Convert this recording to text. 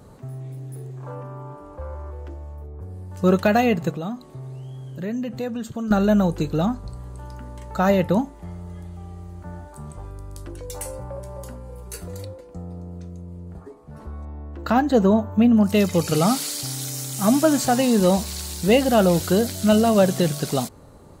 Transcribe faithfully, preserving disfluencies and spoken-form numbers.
ஒரு கடாய் எடுத்துக்கலாம். ரெண்டு டேபிள் ஸ்பூன் நல்லெண்ணெய் ஊற்றிக்கலாம். காயட்டும். காஞ்சதும் மீன் முட்டையை போட்டுடலாம். ஐம்பது சதவீதம் வேகிற அளவுக்கு நல்லா வறுத்து எடுத்துக்கலாம்.